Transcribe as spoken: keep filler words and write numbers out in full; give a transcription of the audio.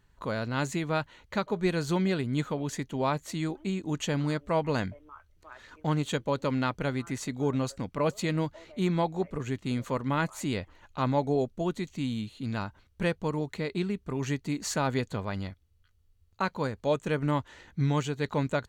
koja naziva kako bi razumjeli njihovu situaciju i u čemu je problem. Oni će potom napraviti sigurnosnu procjenu i mogu pružiti informacije, a mogu uputiti ih i na preporuke ili pružiti savjetovanje. Ako je potrebno, možete kontaktirati